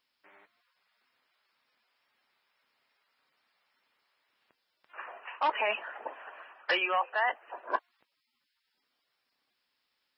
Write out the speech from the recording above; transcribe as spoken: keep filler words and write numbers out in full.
Okay. Are you all set?